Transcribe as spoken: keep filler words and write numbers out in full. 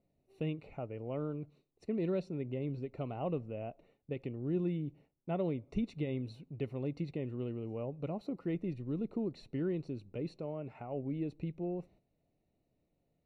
think, how they learn. It's going to be interesting, the games that come out of that that can really not only teach games differently, teach games really, really well, but also create these really cool experiences based on how we as people